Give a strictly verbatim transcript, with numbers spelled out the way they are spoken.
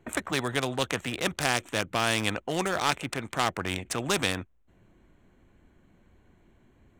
Specifically, we're going to look at the impact that buying an owner-occupant property to live in